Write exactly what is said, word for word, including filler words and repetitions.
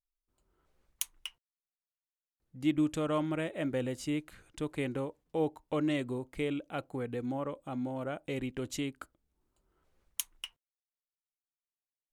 Ji duto romre e mbele chik to kendo ok onego kel akwede moro amora e rito chik.